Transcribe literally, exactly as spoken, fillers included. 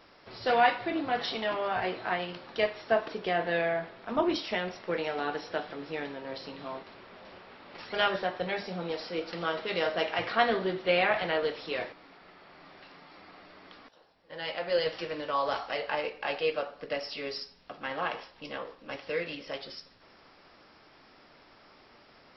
So I pretty much, you know, I, I get stuff together. I'm always transporting a lot of stuff from here in the nursing home. When I was at the nursing home yesterday till nine thirty, I was like, I kind of live there and I live here. And I, I really have given it all up. I, I, I gave up the best years of my life. You know, my thirties, I just